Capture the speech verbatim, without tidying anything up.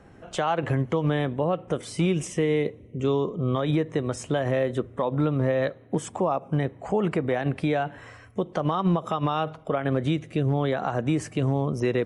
चार घंटों में बहुत तफसील से जो नौइयत मसला है, जो प्रॉब्लम है, उसको आपने खोल के बयान किया। वो तमाम मकामात कुरान मजीद के हों या अहदीस के हों, ज़ेर